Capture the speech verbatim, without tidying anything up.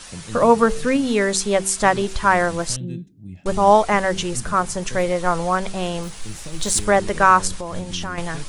For over three years he had studied tirelessly, with all energies concentrated on one aim, to spread the gospel in China.